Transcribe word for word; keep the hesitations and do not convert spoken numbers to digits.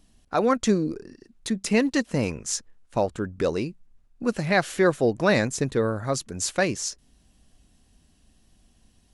I want to, to tend to things, faltered Billy, with a half-fearful glance into her husband's face.